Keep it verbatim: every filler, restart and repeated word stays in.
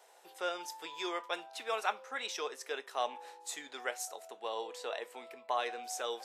firms for Europe, and to be honest, I'm pretty sure it's going to come to the rest of the world, so everyone can buy themselves